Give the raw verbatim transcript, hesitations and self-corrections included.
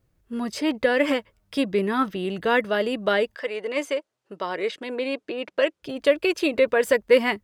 मुझे डर है कि बिना व्हील गार्ड वाली बाइक खरीदने से बारिश में मेरी पीठ पर कीचड़ के छींटे पड़ सकते हैं।